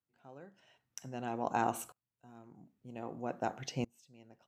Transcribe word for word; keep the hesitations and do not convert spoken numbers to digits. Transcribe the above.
color, and then I will ask, um, you know, what that pertains to me in the